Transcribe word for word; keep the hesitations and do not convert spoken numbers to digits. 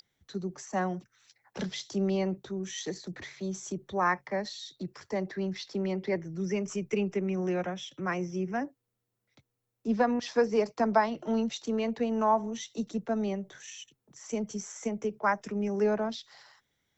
tudo o que são revestimentos, superfície, placas, e portanto o investimento é de duzentos e trinta mil euros mais I V A. E vamos fazer também um investimento em novos equipamentos de cento e sessenta e quatro mil euros,